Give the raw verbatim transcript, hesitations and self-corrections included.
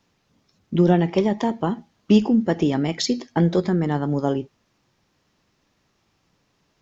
Durant aquella etapa, Pi competí amb èxit en tota mena de modalitats.